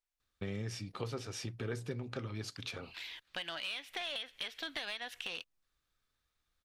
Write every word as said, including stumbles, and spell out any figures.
y cosas así, pero este nunca lo había escuchado. Bueno, este es, esto es de veras que